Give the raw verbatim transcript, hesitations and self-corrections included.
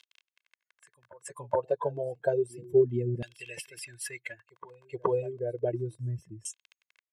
Se comporta como caducifolia durante la estación seca, que puede durar varios meses.